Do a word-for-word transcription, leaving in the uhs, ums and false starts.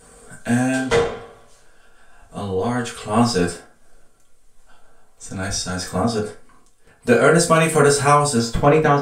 And a large closet. It's a nice size closet. The earnest money for this house is twenty thousand